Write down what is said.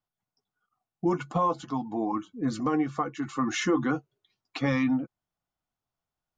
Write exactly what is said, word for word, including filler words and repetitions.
Wood particle board is manufactured from sugar cane.